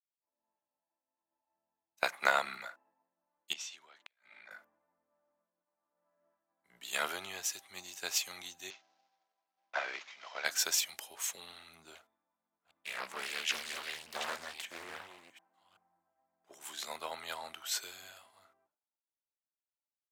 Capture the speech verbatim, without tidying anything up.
Satnam, ici Wakan. Bienvenue à cette méditation guidée, avec une relaxation profonde et un voyage en dans la nature pour vous endormir en douceur